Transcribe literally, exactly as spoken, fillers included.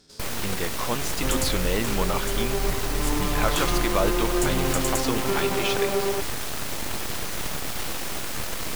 In der konstitutionellen Monarchie ist die Herrschaftsgewalt durch eine Verfassung eingeschränkt.